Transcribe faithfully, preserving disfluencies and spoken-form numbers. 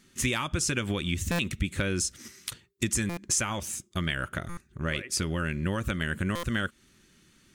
it's the opposite of what you think, because it's in South America, right? right? So we're in North America. North America